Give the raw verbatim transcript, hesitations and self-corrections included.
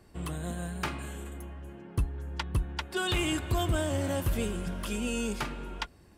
Tulikuwa marafiki